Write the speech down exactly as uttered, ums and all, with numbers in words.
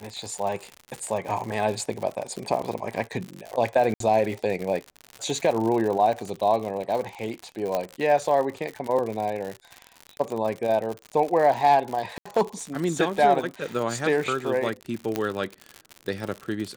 And it's just like, it's like, oh man, I just think about that sometimes. And I'm like, I could never, like that anxiety thing. Like, it's just got to rule your life as a dog owner. Like, I would hate to be like, yeah, sorry, we can't come over tonight, or something like that. Or don't wear a hat in my house. I mean, dogs are like that, though. I have heard straight. of like people where like they had a previous